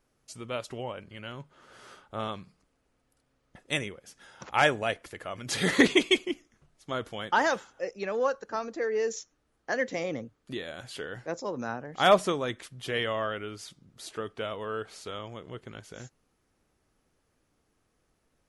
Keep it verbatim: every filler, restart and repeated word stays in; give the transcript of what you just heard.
the best one, you know? Um, anyways, I like the commentary. That's my point. I have, you know what? The commentary is entertaining. Yeah, sure. That's all that matters. I also like J R at his stroked out worst, so what, what can I say?